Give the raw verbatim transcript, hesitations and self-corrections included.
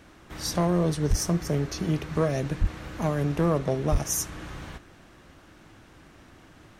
Sorrows with something to eat bread are endurable less.